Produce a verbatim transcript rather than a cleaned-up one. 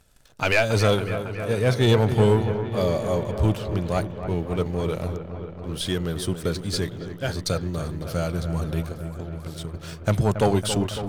Ej, jeg, altså, jeg, jeg skal hjem og prøve at, at, at putte min dreng på, på den måde der. Som du siger, med en sutflaske i sengen. Ja. Og så tager den, når han er færdig, så må han ligge. Han bruger dog ikke sut.